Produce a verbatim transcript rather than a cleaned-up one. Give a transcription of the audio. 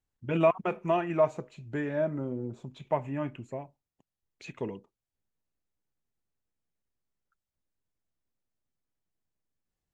Mais là, maintenant, il a sa petite B M, euh, son petit pavillon et tout ça. Psychologue.